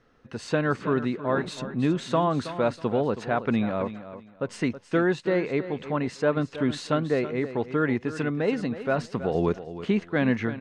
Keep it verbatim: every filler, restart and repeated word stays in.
The Center for the Arts New Songs Festival. It's happening, uh, let's see, Thursday, April twenty-seventh through Sunday, April thirtieth. It's an amazing festival with Keith Greninger,